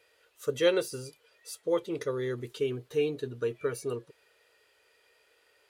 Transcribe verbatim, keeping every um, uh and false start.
For Genes's sporting career became tainted by personal problems.